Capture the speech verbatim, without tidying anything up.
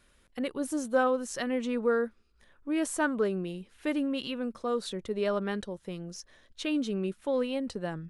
And it was as though this energy were reassembling me, fitting me even closer to the elemental things, changing me fully into them.